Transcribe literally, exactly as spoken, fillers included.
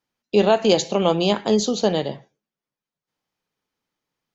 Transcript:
Irrati-astronomia hain zuzen ere.